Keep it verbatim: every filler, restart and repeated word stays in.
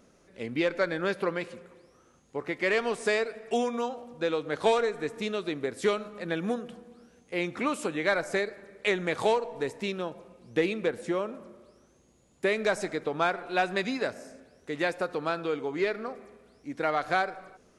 e inviertan en nuestro México, porque queremos ser uno de los mejores destinos de inversión en el mundo e incluso llegar a ser el mejor destino de inversión. Téngase que tomar las medidas que ya está tomando el gobierno y trabajar